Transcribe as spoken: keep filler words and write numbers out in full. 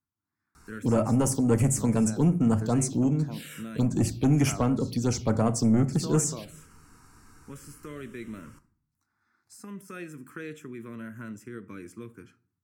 Oder andersrum, da geht es von ganz unten nach ganz oben. Und ich bin gespannt, ob dieser Spagat so möglich ist. What's the story, big man? Some size of a creature we've on our hands here, boys. Look it.